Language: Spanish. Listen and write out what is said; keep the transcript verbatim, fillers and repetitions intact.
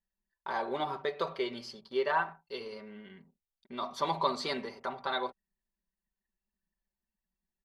algunos aspectos que ni siquiera eh, no, somos conscientes, estamos tan acostumbrados.